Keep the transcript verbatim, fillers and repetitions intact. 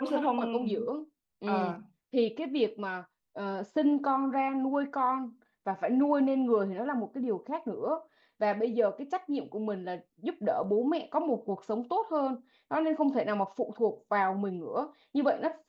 không, không cần cung dưỡng. Ừ. À. Thì cái việc mà uh, sinh con ra, nuôi con và phải nuôi nên người thì nó là một cái điều khác nữa. Và bây giờ cái trách nhiệm của mình là giúp đỡ bố mẹ có một cuộc sống tốt hơn, nó nên không thể nào mà phụ thuộc vào mình nữa. Như vậy nó